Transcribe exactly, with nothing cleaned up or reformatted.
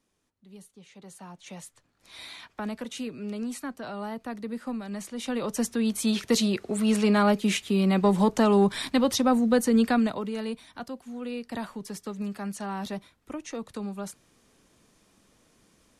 dvě stě šedesát šest. Pane Krči, není snad léta, kdybychom neslyšeli o cestujících, kteří uvízli na letišti nebo v hotelu, nebo třeba vůbec nikam neodjeli, a to kvůli krachu cestovní kanceláře. Proč k tomu vlastně?